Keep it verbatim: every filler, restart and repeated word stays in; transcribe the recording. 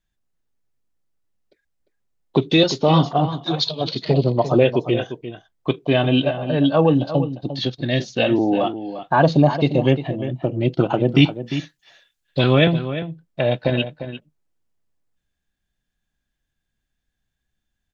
كنت يا اسطى انا كنت بشتغل في كتابه المقالات وكده. كنت يعني ال- الاول مثلا كنت شفت ناس قالوا عارف اللي هي حكايه الربح من الانترنت والحاجات دي. المهم آه، كان